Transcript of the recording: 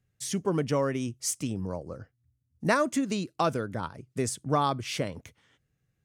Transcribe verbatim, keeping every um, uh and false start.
supermajority steamroller. Now to the other guy, this Rob Schenck.